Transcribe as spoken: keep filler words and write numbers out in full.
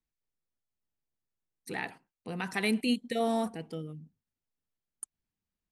Claro, porque más calentito, está todo.